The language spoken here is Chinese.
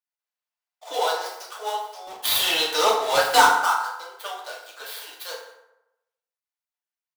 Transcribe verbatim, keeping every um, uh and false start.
霍恩斯托夫是德国下萨克森州的一个市镇。